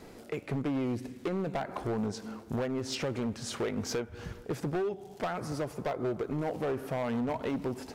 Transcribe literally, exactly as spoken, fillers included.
It can be used in the back corners when you're struggling to swing. So if the ball bounces off the back wall but not very far and you're not able to